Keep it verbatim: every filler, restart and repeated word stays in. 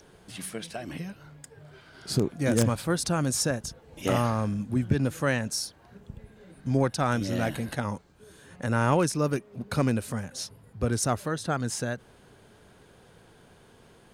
Is your first time here? So yeah, yeah, it's my first time in Sète. Yeah. Um, we've been to France more times yeah. than I can count, and I always love it coming to France. But it's our first time in Sète.